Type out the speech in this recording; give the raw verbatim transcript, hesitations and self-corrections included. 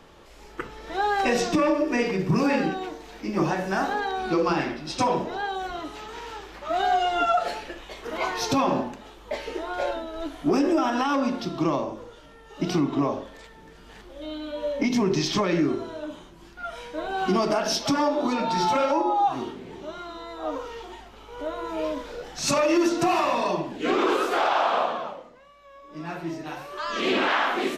A storm may be brewing in your heart now, your mind. Storm. Storm. When you allow it to grow, it will grow. It will destroy you. You know, that storm will destroy you. So you storm. You storm. Enough is enough. Enough is